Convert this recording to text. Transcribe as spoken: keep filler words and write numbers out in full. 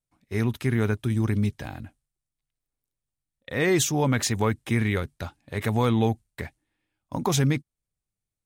Ei ollut kirjoitettu juuri mitään. Ei suomeksi voi kirjoittaa, eikä voi lukke. Onko se mik...